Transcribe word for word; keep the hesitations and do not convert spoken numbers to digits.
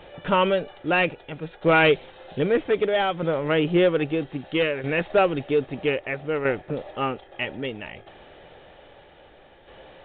comment, like, and subscribe. Let me figure it out for them right here with the Guilty Gear. And let's start with the Guilty Gear as well um, at midnight.